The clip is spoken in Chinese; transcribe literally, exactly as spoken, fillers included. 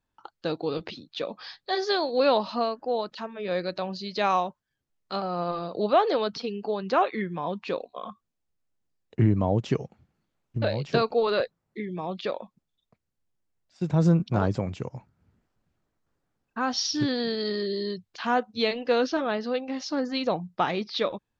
德国的啤酒，但是我有喝过他们有一个东西叫呃，我不知道你有没有听过，你知道羽毛酒吗？羽毛酒，羽毛对，酒德国的羽毛酒，是它是哪一种酒？它是它严格上来说应该算是一种白酒，